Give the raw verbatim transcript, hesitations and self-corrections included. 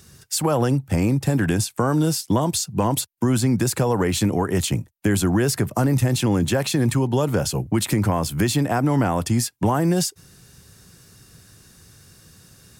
swelling, pain, tenderness, firmness, lumps, bumps, bruising, discoloration, or itching. There's a risk of unintentional injection into a blood vessel, which can cause vision abnormalities, blindness,